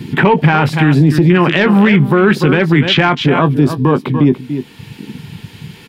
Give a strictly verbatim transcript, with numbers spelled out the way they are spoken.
co-pastors, and he said, you know, every verse of every chapter of this book could be a